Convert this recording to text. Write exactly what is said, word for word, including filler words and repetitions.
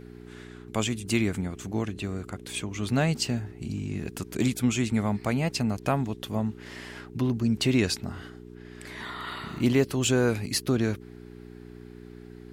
Пожить в деревне, вот в городе вы как-то все уже знаете, и этот ритм жизни вам понятен, а там вот вам было бы интересно. Или это уже история